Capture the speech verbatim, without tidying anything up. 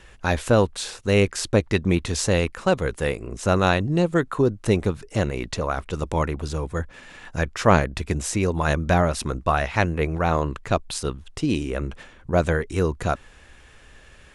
I felt they expected me to say clever things, and I never could think of any till after the party was over. I tried to conceal my embarrassment by handing round cups of tea and rather ill-cut